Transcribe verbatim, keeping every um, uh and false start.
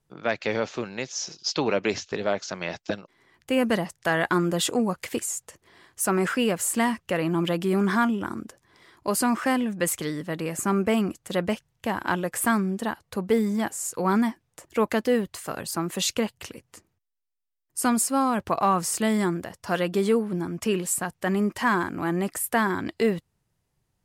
verkar ju ha funnits stora brister i verksamheten. Det berättar Anders Åkvist, som är chefsläkare inom Region Halland och som själv beskriver det som Bengt, Rebecka, Alexandra, Tobias och Annette råkat ut för som förskräckligt. Som svar på avslöjandet har regionen tillsatt en intern och en extern ut